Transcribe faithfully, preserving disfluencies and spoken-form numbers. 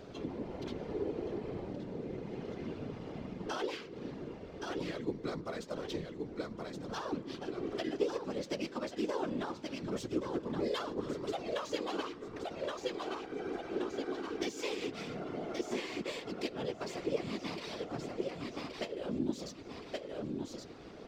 Hola. Hola. ¿Algún plan para esta noche? ¿Algún plan para esta noche? Oh, lo digo por este viejo vestido. No, este viejo vestido. No, no, no se mueva. No se mueva. No se mueva. Sé, sé que no le pasaría nada. No le pasaría nada. Pero no se escapa. Pero no se escapa.